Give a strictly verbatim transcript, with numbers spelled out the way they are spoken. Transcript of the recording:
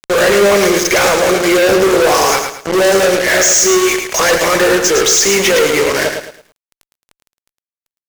For anyone who's got one of the older uh, Roland S C five hundreds or C J unit,